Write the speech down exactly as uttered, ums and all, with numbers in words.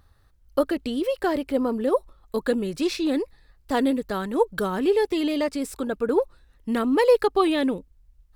ఒక టీవీ కార్యక్రమంలో ఒక మేజిషియన్ తనను తాను గాలిలో తేలేలా చేసుకున్నప్పుడు నమ్మలేకపోయాను.